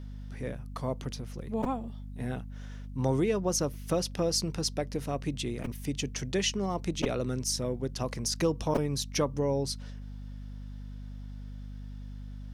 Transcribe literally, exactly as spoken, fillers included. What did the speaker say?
here cooperatively. Wow. Yeah. Moria was a first-person perspective R P G and featured traditional R P G elements, so we're talking skill points, job roles,